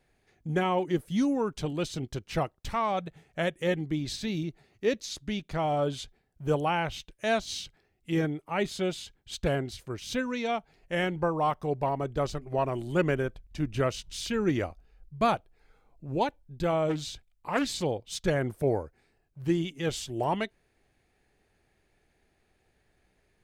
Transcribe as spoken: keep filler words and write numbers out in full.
Now, if you were to listen to Chuck Todd at N B C, it's because the last S in ISIS stands for Syria, and Barack Obama doesn't want to limit it to just Syria. But what does ISIL stand for? The Islamic